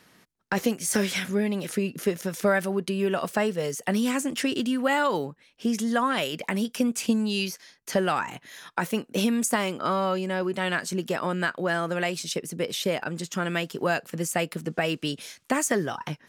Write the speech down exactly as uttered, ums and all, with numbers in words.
I think, so yeah, ruining it for, for, for forever would do you a lot of favours. And he hasn't treated you well. He's lied and he continues to lie. I think him saying, oh, you know, we don't actually get on that well, the relationship's a bit shit, I'm just trying to make it work for the sake of the baby, that's a lie.